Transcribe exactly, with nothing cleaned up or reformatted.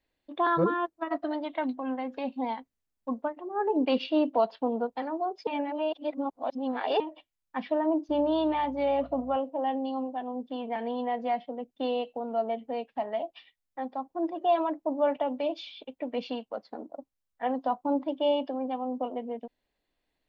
এটা বলো। আমার মানে তুমি যেটা বললে যে হ্যাঁ, ফুটবলটা আমার অনেক বেশি পছন্দ। কেন বলছেন, আমি এর মধ্যেই না এ আসলে আমি চিনি না যে ফুটবল খেলার নিয়ম কানুন কি, জানি না যে আসলে কে কোন দলের হয়ে খেলে। আহ, তখন থেকে আমার ফুটবলটা বেশ একটু বেশিই পছন্দ। আর আমি তখন থেকেই, তুমি যেমন বললে